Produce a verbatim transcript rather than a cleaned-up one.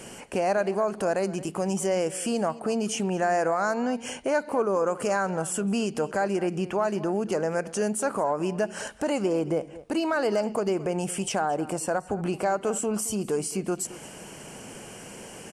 che era rivolto a redditi con ISEE fino a quindicimila euro annui e a coloro che hanno subito cali reddituali dovuti all'emergenza Covid, prevede prima l'elenco dei beneficiari che sarà pubblicato sul sito istituzionale